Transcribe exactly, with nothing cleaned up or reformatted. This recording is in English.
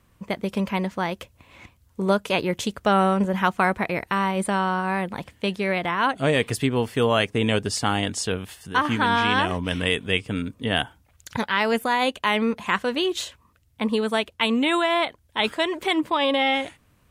that they can kind of like look at your cheekbones and how far apart your eyes are and like figure it out. Oh, yeah, because people feel like they know the science of the uh-huh. human genome and they, they can, yeah. I was like, I'm half of each. And he was like, I knew it. I couldn't pinpoint it.